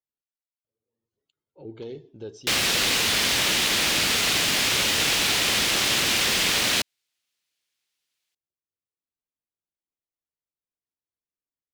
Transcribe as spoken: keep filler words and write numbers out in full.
Okay, that's it.